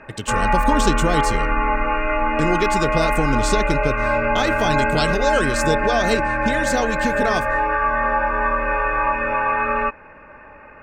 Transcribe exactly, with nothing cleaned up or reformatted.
to Trump. Of course they try to. And we'll get to their platform in a second, but I find it quite hilarious that, well, hey, here's how we kick it off.